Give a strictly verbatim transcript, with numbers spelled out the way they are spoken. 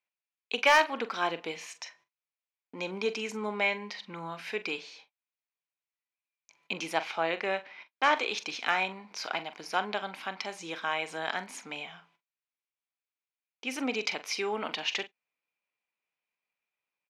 Egal wo du gerade bist, nimm dir diesen Moment nur für dich. In dieser Folge lade ich dich ein zu einer besonderen Fantasiereise ans Meer. Diese Meditation unterstützt